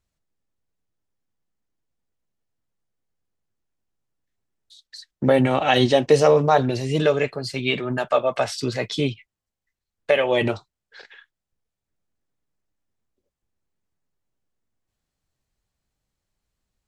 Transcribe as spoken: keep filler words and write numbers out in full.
Bueno, ahí ya empezamos mal. No sé si logré conseguir una papa pastusa aquí, pero bueno,